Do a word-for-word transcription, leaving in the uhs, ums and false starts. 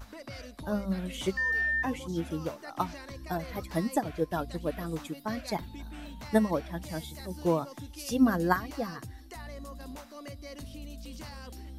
呃，十二十年前有了啊，呃，他很早就到中国大陆去发展了。那么我常常是透过喜马拉雅